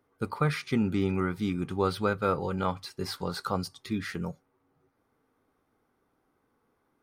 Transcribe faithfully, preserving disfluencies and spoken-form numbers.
The question being reviewed was whether or not this was constitutional.